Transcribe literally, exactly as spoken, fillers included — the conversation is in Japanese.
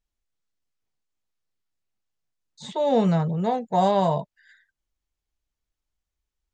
そうなの。なんか、